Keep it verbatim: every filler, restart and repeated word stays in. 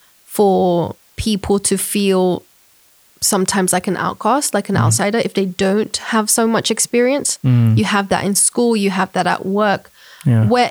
for people to feel sometimes like an outcast, like an mm. outsider, if they don't have so much experience. Mm. You have that in school, you have that at work. Yeah. Where